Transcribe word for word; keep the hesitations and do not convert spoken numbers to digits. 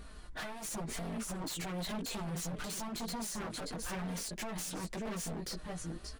Hyacinth concentrated her tears and presented herself at the palace dressed like a peasant.